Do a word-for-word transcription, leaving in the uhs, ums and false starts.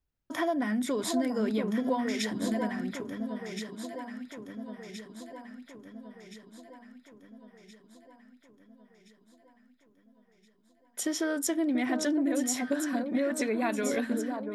他的男主是那个演《暮光之城》的那个男主。其实这个里面还真的没有几个，没有几个亚洲人。